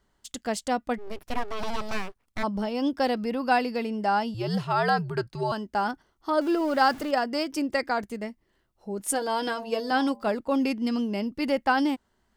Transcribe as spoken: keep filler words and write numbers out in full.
ಅಷ್ಟ್ ಕಷ್ಟಪಟ್ ಬಿತ್ತಿರೋ ಬೆಳೆಯೆಲ್ಲ ಆ ಭಯಂಕರ ಬಿರುಗಾಳಿಗಳಿಂದ ಎಲ್ಲ್ ಹಾಳಾಗ್ಬಿಡತ್ವೋ ಅಂತ ಹಗ್ಲೂ ರಾತ್ರಿ ಅದೇ ಚಿಂತೆ ಕಾಡ್ತಿದೆ. ಹೋದ್ಸಲ ನಾವ್ ಎಲ್ಲನೂ ಕಳ್ಕೊಂಡಿದ್ದು ನಿಮ್ಗ್ ನೆನ್ಪಿದೆ ತಾನೇ?